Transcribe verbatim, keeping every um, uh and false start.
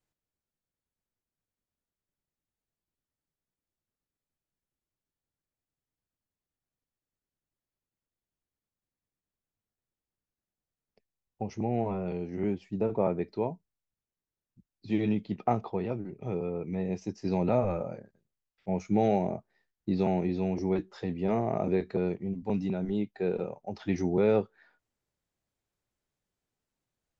Franchement, euh, je suis d'accord avec toi. J'ai une équipe incroyable, euh, mais cette saison-là, euh, franchement, euh, ils ont, ils ont joué très bien avec euh, une bonne dynamique euh, entre les joueurs.